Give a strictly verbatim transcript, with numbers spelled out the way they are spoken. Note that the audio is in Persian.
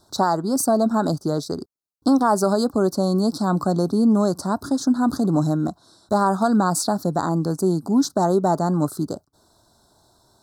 چربی سالم هم احتیاج دارید. این غذاهای پروتئینی کم کالری نوع طبخشون هم خیلی مهمه. به هر حال مصرف به اندازه گوشت برای بدن مفیده.